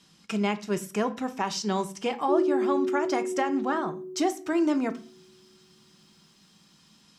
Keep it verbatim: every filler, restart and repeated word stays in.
Connect with skilled professionals to get all your home projects done well. Just bring them your